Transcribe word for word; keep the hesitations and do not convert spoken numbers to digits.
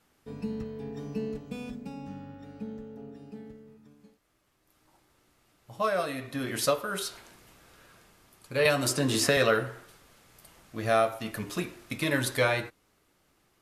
Ahoy all you do-it-yourselfers! Today on The Stingy Sailor we have the complete beginner's guide